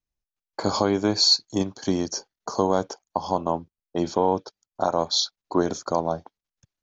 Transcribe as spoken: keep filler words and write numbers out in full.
Cyhoeddus un pryd clywed ohonom ei fod aros gwyrdd golau.